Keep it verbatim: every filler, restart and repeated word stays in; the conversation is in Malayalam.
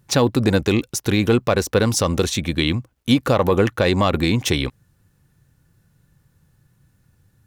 ചൗത്ത് ദിനത്തിൽ സ്ത്രീകൾ പരസ്പരം സന്ദർശിക്കുകയും ഈ കർവകൾ കൈമാറുകയും ചെയ്യും.